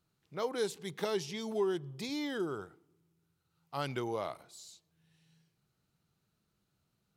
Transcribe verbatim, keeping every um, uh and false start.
Notice, because you were dear unto us.